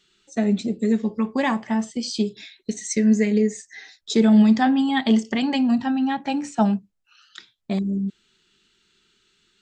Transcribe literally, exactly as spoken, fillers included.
Interessante, depois eu vou procurar para assistir. Esses filmes, eles tiram muito a minha, eles prendem muito a minha atenção.